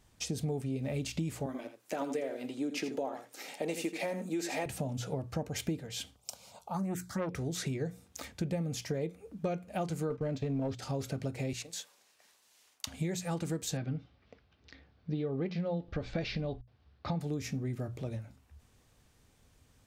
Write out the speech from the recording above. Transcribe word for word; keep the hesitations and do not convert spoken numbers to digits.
this movie in H D format down there in the YouTube bar. And if you can, use headphones or proper speakers. I'll use Pro Tools here to demonstrate, but Altiverb runs in most host applications. Here's Altiverb seven, the original professional convolution reverb plugin.